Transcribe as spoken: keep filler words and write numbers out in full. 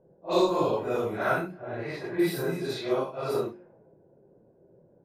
El color predominant en aquesta cristal·lització és el negre.